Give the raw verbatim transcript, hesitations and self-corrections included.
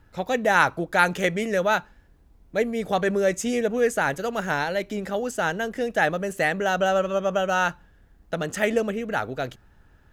เขาก็ด่ากูกลางเคบินเลยว่าไม่มีความเป็นมืออาชีพแล้วผู้โดยสารจะต้องมาหาอะไรกินเขาอุตส่าห์นั่งเครื่องจ่ายมาเป็นแสนบลาบลาบลาบลาบลาแต่มันใช่เรื่องมาที่ด่ากูกลาง